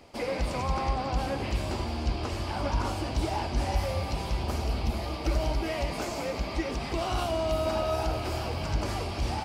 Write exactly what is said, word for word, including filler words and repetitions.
It's hard, how else to get me? You'll miss with this boy.